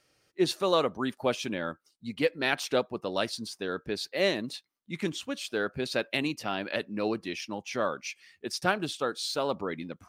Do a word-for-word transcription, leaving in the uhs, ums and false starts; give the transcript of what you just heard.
is fill out a brief questionnaire. You get matched up with a licensed therapist, and you can switch therapists at any time at no additional charge. It's time to start celebrating the